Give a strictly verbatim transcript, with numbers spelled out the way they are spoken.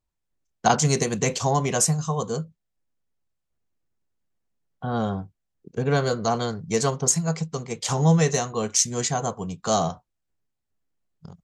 나중에 되면 내 경험이라 생각하거든. 어. 왜 그러면 나는 예전부터 생각했던 게 경험에 대한 걸 중요시하다 보니까